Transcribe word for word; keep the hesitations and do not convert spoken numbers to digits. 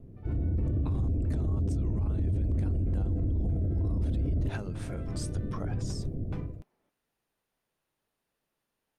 Armed guards arrive and gun down Hall after he telephones the press.